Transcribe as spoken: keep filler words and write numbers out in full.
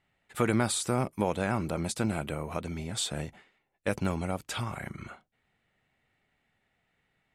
För det mesta var det enda mister Nadeau hade med sig ett nummer av Time.